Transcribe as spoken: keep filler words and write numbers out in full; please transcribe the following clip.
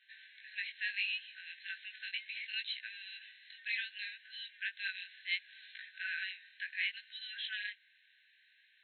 sa chceli celkom chceli vyslať do prírodného okolo, preto je vlastne aj taká jedna podložná.